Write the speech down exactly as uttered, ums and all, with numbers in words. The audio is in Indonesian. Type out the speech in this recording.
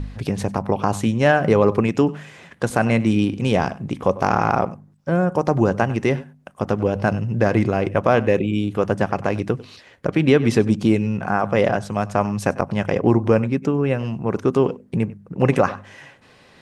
bikin setup lokasinya ya, walaupun itu kesannya di ini ya di kota eh, kota buatan gitu ya, kota buatan dari lain apa dari kota Jakarta gitu, tapi dia bisa bikin apa ya semacam setupnya kayak urban gitu yang menurutku tuh ini unik lah.